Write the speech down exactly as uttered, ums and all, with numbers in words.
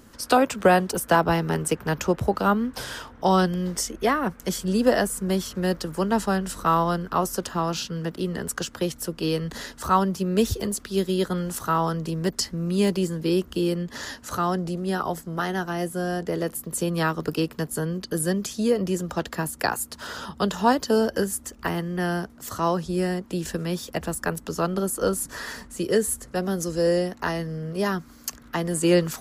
Story to Brand ist dabei mein Signaturprogramm und ja, ich liebe es, mich mit wundervollen Frauen auszutauschen, mit ihnen ins Gespräch zu gehen, Frauen, die mich inspirieren, Frauen, die mit mir diesen Weg gehen, Frauen, die mir auf meiner Reise der letzten zehn Jahre begegnet sind, sind hier in diesem Podcast Gast. Und heute ist eine Frau hier, die für mich etwas ganz Besonderes ist. Sie ist, wenn man so will, ein, ja, eine Seelenfrau.